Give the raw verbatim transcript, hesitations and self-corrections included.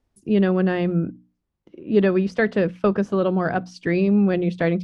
you know, when I'm, you know, when you start to focus a little more upstream, when you're starting to